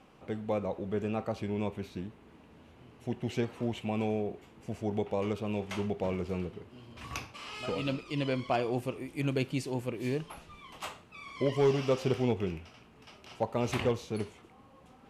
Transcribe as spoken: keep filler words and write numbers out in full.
Tekbada ubede na casino na fesi. Fu tusek fus mano fu voor bepaalde zijn of door bepaalde zijn. Maar in een in een bij over in een bij kies over uur. Over uur dat ze ervoor nog in. Vakantie zelf